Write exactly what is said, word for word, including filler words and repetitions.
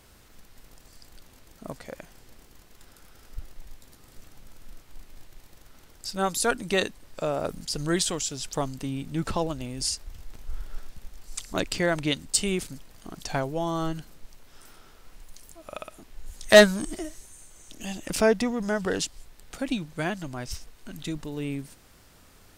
Okay. So now I'm starting to get uh, some resources from the new colonies. Like here I'm getting tea from uh, Taiwan. Uh, and, and if I do remember, it's pretty random, I th do believe.